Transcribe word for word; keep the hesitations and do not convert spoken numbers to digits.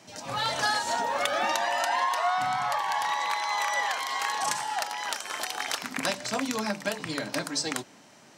Like, some of you have been here every single